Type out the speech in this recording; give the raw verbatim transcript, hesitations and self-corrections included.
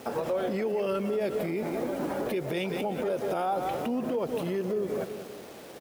E o AME aqui, que vem completar tudo aquilo